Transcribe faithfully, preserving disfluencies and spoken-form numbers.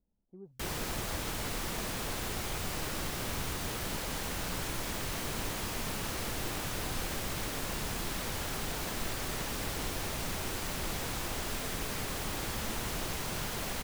He was